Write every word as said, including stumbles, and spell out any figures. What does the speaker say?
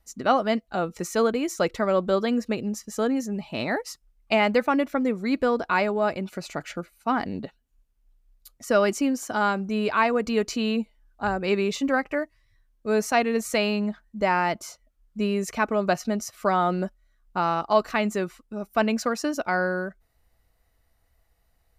It's development of facilities like terminal buildings, maintenance facilities, and hangars. And they're funded from the Rebuild Iowa Infrastructure Fund. So it seems um, the Iowa D O T um, aviation director was cited as saying that these capital investments from uh, all kinds of funding sources are